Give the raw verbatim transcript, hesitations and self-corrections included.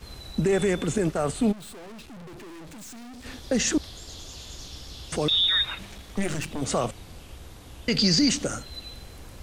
devem apresentar soluções e debater entre si as suas formas irresponsáveis. É que exista